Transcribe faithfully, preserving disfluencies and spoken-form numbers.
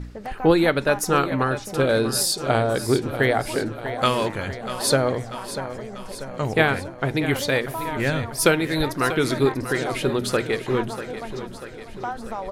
Well, yeah, but that's not marked as uh, gluten-free option. Oh, okay. So, so, oh, yeah, okay. I think you're safe. Yeah. So anything that's marked as a gluten-free option looks like it would.